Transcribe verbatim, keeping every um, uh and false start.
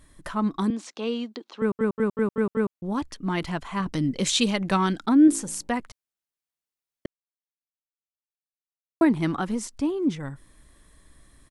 come unscathed through. What might have happened if she had gone unsuspected? Warn him of his danger.